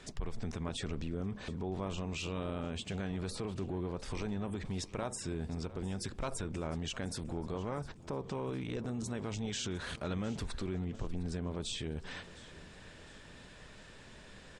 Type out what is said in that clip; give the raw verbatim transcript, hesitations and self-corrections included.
Sporo w tym temacie robiłem, bo uważam, że ściąganie inwestorów do Głogowa, tworzenie nowych miejsc pracy, zapewniających pracę dla mieszkańców Głogowa, to, to jeden z najważniejszych elementów, którymi powinny zajmować się